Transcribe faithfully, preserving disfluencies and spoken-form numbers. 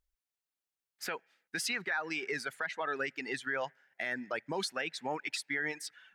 So the Sea of Galilee is a freshwater lake in Israel, and like most lakes, won't experience